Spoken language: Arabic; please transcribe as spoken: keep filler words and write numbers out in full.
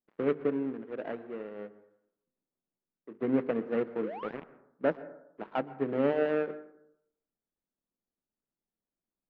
تقفل من غير اي، الدنيا كانت زي الفل بس لحد ما